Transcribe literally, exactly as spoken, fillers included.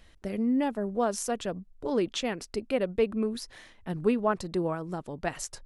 There never was such a bully chance to get a big moose, and we want to do our level best.